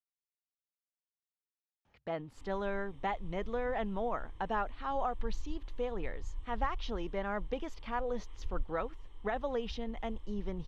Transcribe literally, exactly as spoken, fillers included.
Ben Stiller, Bette Midler, and more about how our perceived failures have actually been our biggest catalysts for growth, revelation, and even